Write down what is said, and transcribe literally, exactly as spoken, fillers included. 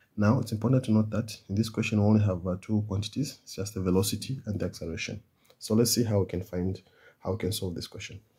Now, it's important to note that in this question, we only have uh, two quantities. It's just the velocity and the acceleration. So let's see how we can find, how we can solve this question.